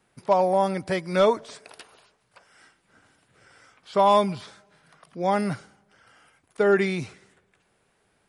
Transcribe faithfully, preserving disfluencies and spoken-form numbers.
Follow along and take notes. Psalms one thirty-two.